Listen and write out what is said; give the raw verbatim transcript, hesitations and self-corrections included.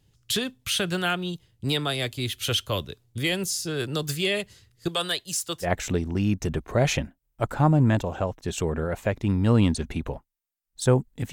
czy przed nami nie ma jakiejś przeszkody. Więc no dwie chyba najistotniejsze. Actually lead to depression, a common mental health disorder affecting millions of people. So if